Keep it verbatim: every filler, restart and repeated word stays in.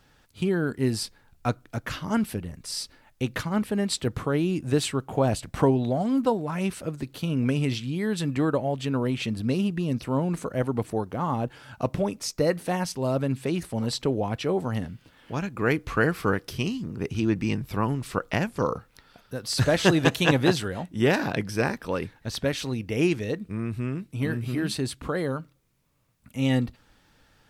Here is a, a confidence, a confidence to pray this request. Prolong the life of the king. May his years endure to all generations. May he be enthroned forever before God. Appoint steadfast love and faithfulness to watch over him. What a great prayer for a king, that he would be enthroned forever. Especially the king of Israel. Yeah, exactly. Especially David. Mm-hmm. Here, mm-hmm. Here's his prayer. And